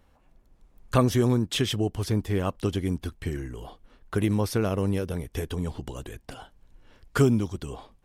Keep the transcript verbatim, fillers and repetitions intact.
강수영은 칠십오 퍼센트의 압도적인 득표율로 그린머슬 아로니아 당의 대통령 후보가 됐다. 그 누구도